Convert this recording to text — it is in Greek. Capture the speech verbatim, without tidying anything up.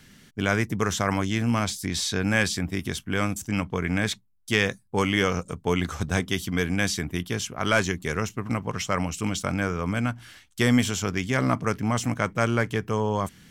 δηλαδή την προσαρμογή μας στις νέες συνθήκες πλέον φθινοπορεινές και πολύ, πολύ κοντά και χειμερινές συνθήκες. Αλλάζει ο καιρός, πρέπει να προσαρμοστούμε στα νέα δεδομένα και εμείς ως οδηγοί, αλλά να προετοιμάσουμε κατάλληλα και το